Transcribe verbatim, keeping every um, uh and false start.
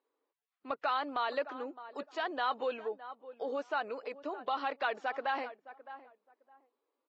ਮਕਾਨ ਮਾਲਕ ਨੂੰ ਉੱਚਾ ਨਾ ਬੋਲਵੋ, ਉਹ ਸਾਨੂੰ ਇੱਥੋਂ ਬਾਹਰ ਕੱਢ ਸਕਦਾ ਹੈ।